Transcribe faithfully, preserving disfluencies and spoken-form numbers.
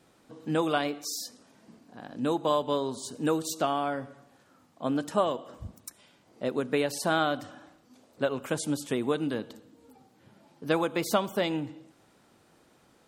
No lights, uh, no baubles, no star on the top. It would be a sad little Christmas tree, wouldn't it? There would be something